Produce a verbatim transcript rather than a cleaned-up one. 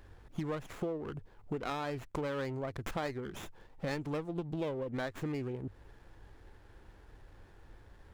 He rushed forward, with eyes glaring like a tiger's, and leveled a blow at Maximilian.